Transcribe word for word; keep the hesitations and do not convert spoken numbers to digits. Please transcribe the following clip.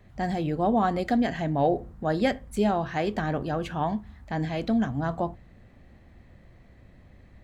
但係如果話你今日係冇，唯一只有喺大陸有廠，但係東南亞國